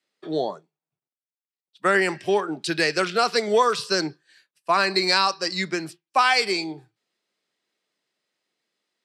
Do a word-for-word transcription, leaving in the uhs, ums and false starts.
one. It's very important today. There's nothing worse than finding out that you've been fighting